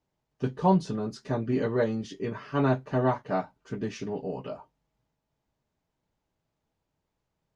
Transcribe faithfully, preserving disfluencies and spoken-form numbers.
The consonants can be arranged in Hanacaraka traditional order.